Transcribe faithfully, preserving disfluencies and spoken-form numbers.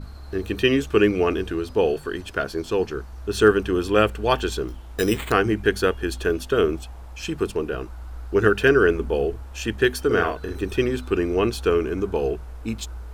and continues putting one into his bowl for each passing soldier. The servant to his left watches him, and each time he picks up his ten stones, she puts one down. When her ten are in the bowl, she picks them out and continues putting one stone in the bowl each